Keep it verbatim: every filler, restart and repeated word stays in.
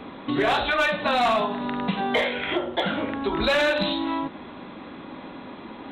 We ask you right now to bless